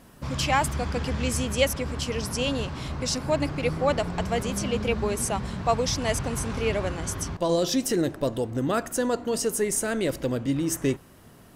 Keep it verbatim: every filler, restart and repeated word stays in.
Участках, как и вблизи детских учреждений, пешеходных переходов от водителей требуется повышенная сконцентрированность. Положительно к подобным акциям относятся и сами автомобилисты.